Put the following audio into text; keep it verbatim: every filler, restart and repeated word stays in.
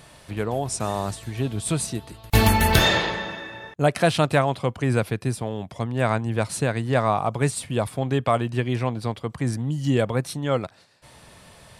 Violence, un sujet de société. La crèche Inter-Entreprises a fêté son premier anniversaire hier à Bressuire, fondée par les dirigeants des entreprises Millet à Bretignolles.